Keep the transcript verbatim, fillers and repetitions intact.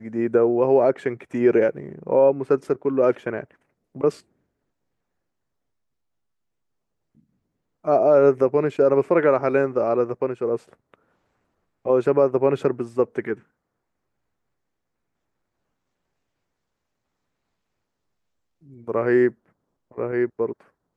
جديدة، وهو اكشن كتير يعني، هو مسلسل كله اكشن يعني. بس ذا بانشر انا بتفرج على حاليا ذا- على ذا بانشر اصلا. هو شبه ذا بانشر بالظبط كده. رهيب. رهيب برضه.